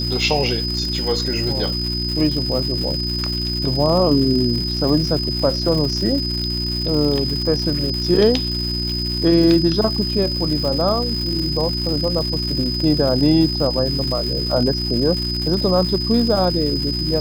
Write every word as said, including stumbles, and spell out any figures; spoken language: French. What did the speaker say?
de changer, si tu vois ce que je veux ouais. dire. Oui, je vois, je vois. Je vois, euh, ça veut dire que ça te passionne aussi euh, de faire ce métier. Et déjà que tu es polyvalent, donc ça te donne la possibilité d'aller travailler même à l'extérieur. Est-ce que ton entreprise a des, des clients